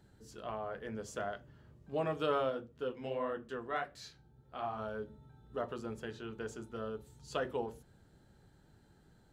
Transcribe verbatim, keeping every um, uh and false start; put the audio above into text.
uh, in the set. One of the, the more direct uh, representation of this is the cycle